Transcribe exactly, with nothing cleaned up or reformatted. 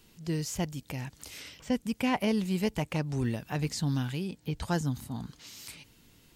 de Sadika. Sadika, elle, vivait à Kaboul avec son mari et trois enfants.